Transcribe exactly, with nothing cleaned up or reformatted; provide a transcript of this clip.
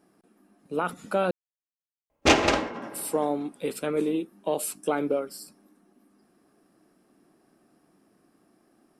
Lacka from a family of climbers.